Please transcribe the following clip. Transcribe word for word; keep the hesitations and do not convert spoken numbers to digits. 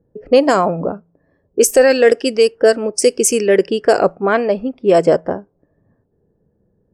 देखने ना आऊँगा। इस तरह लड़की देखकर मुझसे किसी लड़की का अपमान नहीं किया जाता।